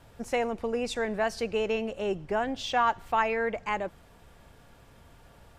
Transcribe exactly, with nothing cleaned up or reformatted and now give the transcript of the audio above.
Salem police are investigating a gunshot fired at a